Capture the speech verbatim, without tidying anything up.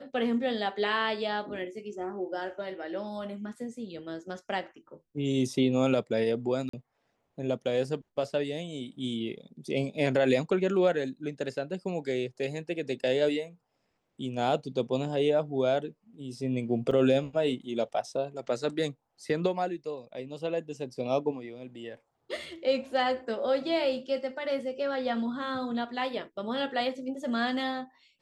por ejemplo, en la playa, ponerse quizás a jugar con el balón, es más sencillo, más, más práctico. Y sí, no, en la playa es bueno. En la playa se pasa bien y, y en, en realidad en cualquier lugar. El, lo interesante es como que esté gente que te caiga bien y nada, tú te pones ahí a jugar y sin ningún problema y, y la pasas, la pasas bien, siendo malo y todo. Ahí no sales decepcionado como yo en el billar. Exacto. Oye, ¿y qué te parece que vayamos a una playa? Vamos a la playa este fin de semana